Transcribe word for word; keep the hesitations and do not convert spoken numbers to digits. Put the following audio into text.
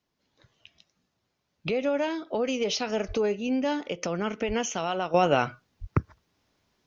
Gerora hori desagertu egin da eta onarpena zabalagoa da.